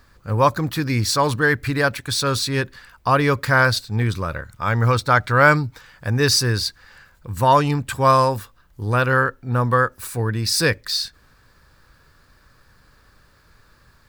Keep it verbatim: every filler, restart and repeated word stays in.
And welcome to the Salisbury Pediatric Associate audiocast newsletter. I'm your host, Doctor M, and this is Volume twelve, Letter Number forty-six.